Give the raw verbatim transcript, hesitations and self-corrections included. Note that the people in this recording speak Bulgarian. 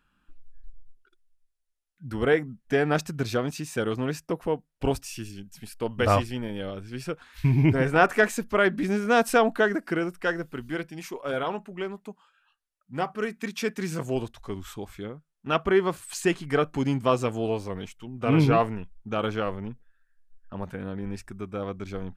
Добре, те нашите държавници сериозно ли са толкова прости си извинения? В смисъл, то без да. извинения. В смисъл, не знаят как се прави бизнес, знаят само как да крадат, как да прибират и нищо. А реално погледнато, направи три-четири завода тук до София. Направи във всеки град по един-два завода за нещо. Държавни. Mm-hmm. Държавни. Ама те, нали, не искат да дават държавни